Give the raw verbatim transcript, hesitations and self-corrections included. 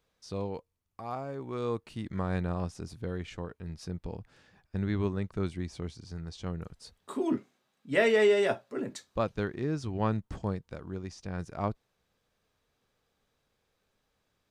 So I will keep my analysis very short and simple, and we will link those resources in the show notes. Cool. Yeah, yeah, yeah, yeah. Brilliant. But there is one point that really stands out